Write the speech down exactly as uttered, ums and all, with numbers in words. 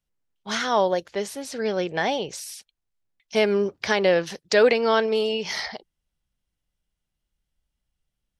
Wow, like this is really nice. Him kind of doting on me.